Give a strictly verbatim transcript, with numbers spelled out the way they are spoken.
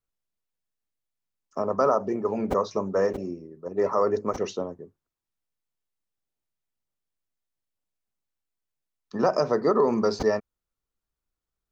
انا بلعب بينج بونج اصلا بقالي بقالي حوالي اتناشر سنه كده. لا فاكرهم بس يعني